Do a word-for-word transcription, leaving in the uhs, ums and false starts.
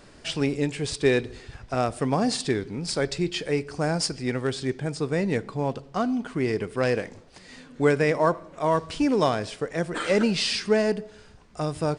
Actually interested, uh, for my students, I teach a class at the University of Pennsylvania called Uncreative Writing, where they are, are penalized for every, any shred of uh,